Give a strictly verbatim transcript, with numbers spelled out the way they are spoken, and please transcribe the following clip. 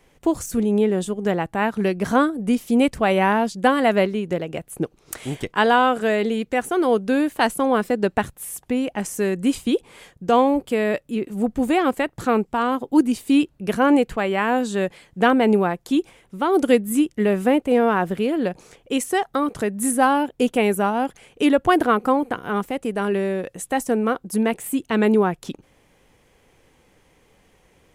pour souligner le Jour de la Terre, le grand défi nettoyage dans la vallée de la Gatineau. Okay. Alors, euh, les personnes ont deux façons, en fait, de participer à ce défi. Donc, euh, vous pouvez, en fait, prendre part au défi Grand nettoyage dans Maniwaki, vendredi le vingt et un avril, et ce, entre dix heures et quinze heures. Et le point de rencontre, en fait, est dans le stationnement du Maxi à Maniwaki.